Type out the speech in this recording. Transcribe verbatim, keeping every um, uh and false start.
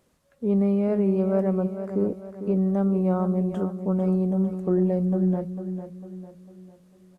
இனையர் இவரெமக்கு இன்னம் யாமென்று புனையினும் புல்லென்னும் நட்பு